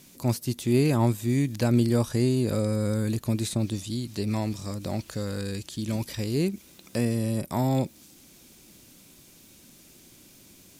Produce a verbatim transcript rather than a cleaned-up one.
constitué en vue d'améliorer euh, les conditions de vie des membres donc, euh, qui l'ont créé. Et en